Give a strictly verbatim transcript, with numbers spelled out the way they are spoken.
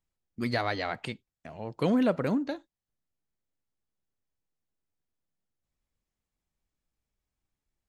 Uy, ya va, ya va. ¿Qué? Oh, ¿cómo es la pregunta?